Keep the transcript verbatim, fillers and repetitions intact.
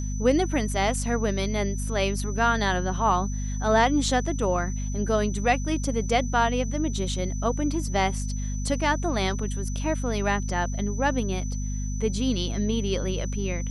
When the princess, her women, and slaves were gone out of the hall, Aladdin shut the door, and going directly to the dead body of the magician, opened his vest, took out the lamp which was carefully wrapped up, and rubbing it, the genie immediately appeared.